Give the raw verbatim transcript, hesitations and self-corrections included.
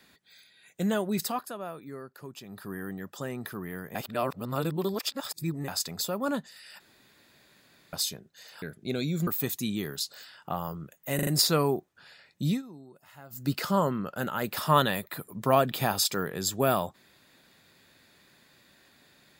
And now we've talked about your coaching career and your playing career. So I want to question. You know, you've been for fifty years, um, and, and so you have become an iconic broadcaster as well.